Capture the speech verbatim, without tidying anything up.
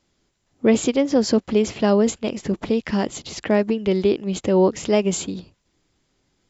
residents also placed flowers next to placards describing the late Mister Work's legacy